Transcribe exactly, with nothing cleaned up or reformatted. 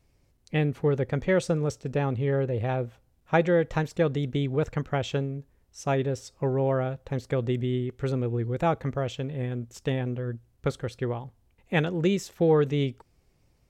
And for the comparison listed down here, they have Hydra timescale D B with compression, Citus, Aurora timescale D B presumably without compression, and standard PostgreSQL. And at least for the